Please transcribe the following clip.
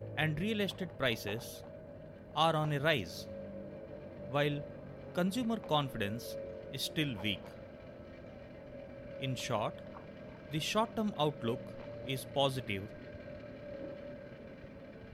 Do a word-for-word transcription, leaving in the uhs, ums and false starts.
and real estate prices are on a rise, while consumer confidence is still weak. In short, the short-term outlook is positive